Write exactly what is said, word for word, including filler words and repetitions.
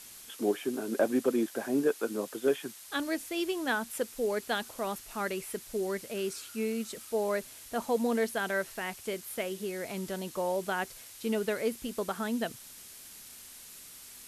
motion, and everybody's behind it in the opposition. And receiving that support, that cross-party support, is huge for the homeowners that are affected, say here in Donegal, that, you know, there is people behind them.